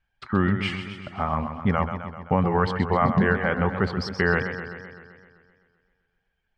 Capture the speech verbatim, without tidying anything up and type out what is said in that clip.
Scrooge, um, you know, one of the worst people out there, had no Christmas spirit.